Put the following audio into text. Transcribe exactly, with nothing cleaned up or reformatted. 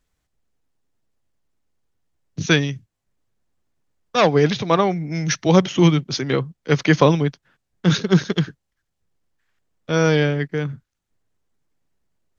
Sim. Não, eles tomaram um, um esporro absurdo, assim, meu. Eu fiquei falando muito. Ai, ai, cara.